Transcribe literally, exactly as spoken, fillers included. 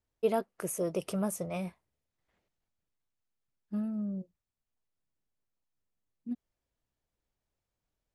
リラックスできますね。うん。